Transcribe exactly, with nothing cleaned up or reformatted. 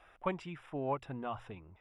twenty-four to nothing.